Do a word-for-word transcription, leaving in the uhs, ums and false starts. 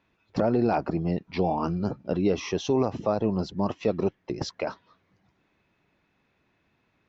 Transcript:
Tra le lacrime Joan riesce solo a fare una smorfia grottesca.